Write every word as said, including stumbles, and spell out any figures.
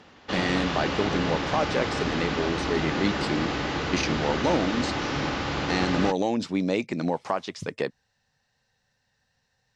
And by building more projects, it enables Radian Re to issue more loans. And the more loans we make and the more projects that get